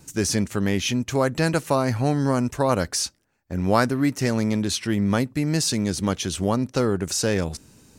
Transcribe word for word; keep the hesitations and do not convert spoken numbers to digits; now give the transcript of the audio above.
this information to identify home-run products and why the retailing industry might be missing as much as one-third of sales.